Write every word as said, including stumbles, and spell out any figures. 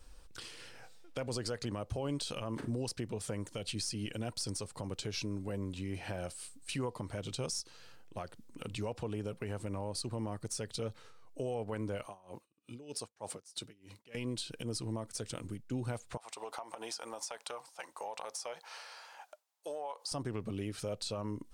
That was exactly my point. Um, most people think that you see an absence of competition when you have fewer competitors, like a duopoly that we have in our supermarket sector, or when there are loads of profits to be gained in the supermarket sector, and we do have profitable companies in that sector, thank God, I'd say. Or some people believe that um,